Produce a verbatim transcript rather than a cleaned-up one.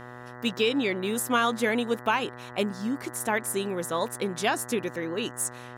Begin your new smile journey with Byte, and you could start seeing results in just two to three weeks.